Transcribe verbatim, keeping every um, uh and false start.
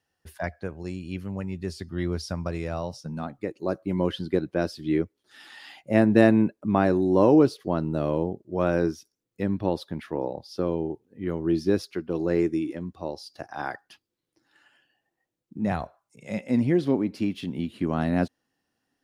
effectively, even when you disagree with somebody else, and not get let the emotions get the best of you. And then my lowest one, though, was impulse control. So, you know, resist or delay the impulse to act. Now, and here's what we teach in E Q I. And as